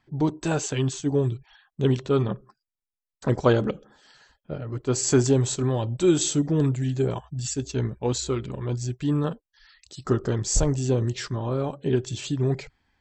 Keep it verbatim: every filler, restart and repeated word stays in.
Bottas à une seconde d'Hamilton, incroyable. Euh, Bottas seizième seulement à deux secondes du leader, dix-septième Russell devant Mazepin, qui colle quand même cinq dixièmes à Mick Schumacher, et Latifi donc